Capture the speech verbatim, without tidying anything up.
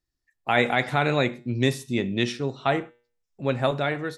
I I kind of like missed the initial hype when Helldivers